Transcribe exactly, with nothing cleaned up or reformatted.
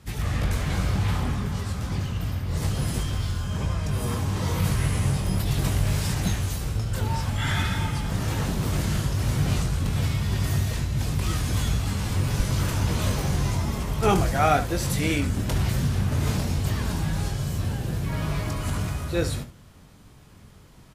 Oh my god, this team. Just